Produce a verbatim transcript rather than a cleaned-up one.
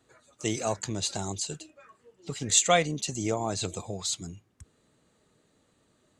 the alchemist answered, looking straight into the eyes of the horseman.